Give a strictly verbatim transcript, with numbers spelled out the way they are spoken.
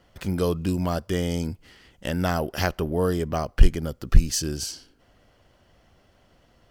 I can go do my thing and not have to worry about picking up the pieces.